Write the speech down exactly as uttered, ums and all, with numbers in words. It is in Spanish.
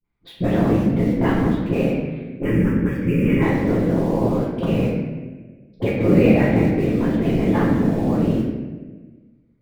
Pero intentamos que él no percibiera el dolor, que, que pudiera sentir más bien el amor y